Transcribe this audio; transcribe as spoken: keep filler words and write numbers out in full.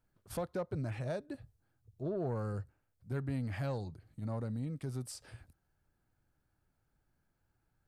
fucked up in the head or they're being held. You know what I mean? Because it's